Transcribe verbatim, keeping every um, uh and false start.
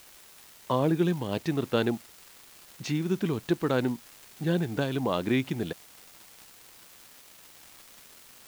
ആളുകളെ മാറ്റി നിർത്താനും ജീവിതത്തിൽ ഒറ്റപ്പെടാനും ഞാൻ എന്തായാലും ആഗ്രഹിക്കുന്നില്ല.